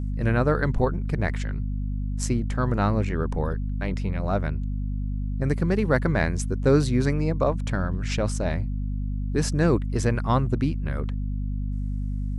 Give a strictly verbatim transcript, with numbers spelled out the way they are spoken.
In another important connection, see Terminology Report, nineteen eleven, and the committee recommends that those using the above term shall say, "This note is an on-the-beat note."